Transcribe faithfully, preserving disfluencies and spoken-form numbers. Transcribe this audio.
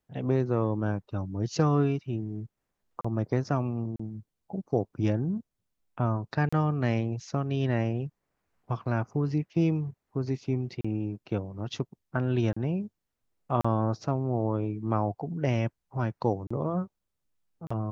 Hay bây giờ mà kiểu mới chơi thì có mấy cái dòng cũng phổ biến ở Canon này, Sony này, hoặc là Fujifilm. Fujifilm thì kiểu nó chụp ăn liền ấy. Ờ, xong rồi màu cũng đẹp, hoài cổ nữa.